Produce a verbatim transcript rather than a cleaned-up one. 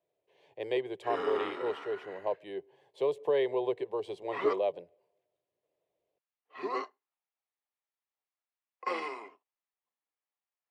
And maybe the Tom Brady illustration will help you. So let's pray, and we'll look at verses one through eleven.